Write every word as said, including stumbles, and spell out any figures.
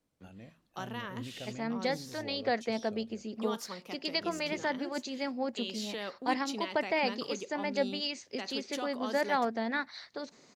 और रैश ऐसा हम जज तो नहीं करते हैं कभी किसी को, क्योंकि देखो मेरे साथ भी वो nyolcvankettő चीज़ें हो चुकी हैं, és úgy और हमको पता csinálták है कि meg, hogy इस समय जब भी ami इस इस tehát, चीज़ hogy से कोई csak az गुज़र रहा lett होता है ना, तो